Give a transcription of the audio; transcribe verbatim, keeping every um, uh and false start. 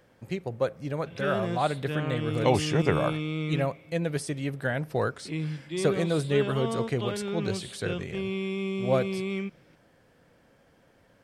people. But you know what? There are a lot of different neighborhoods. Oh, sure there are. You know, in the vicinity of Grand Forks. So in those neighborhoods, okay, what school districts are they in? What